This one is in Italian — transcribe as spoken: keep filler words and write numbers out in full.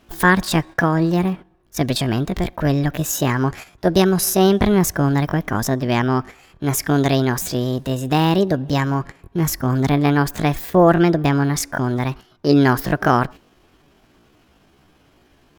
farci accogliere semplicemente per quello che siamo. Dobbiamo sempre nascondere qualcosa, dobbiamo nascondere i nostri desideri, dobbiamo nascondere le nostre forme, dobbiamo nascondere il nostro corpo.